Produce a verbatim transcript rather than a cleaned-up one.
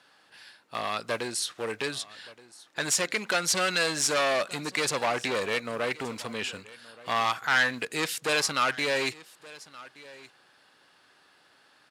Uh, that is what it is. And the second concern is uh, in the case of R T I, right? No right to information. Uh, and if there is an R T I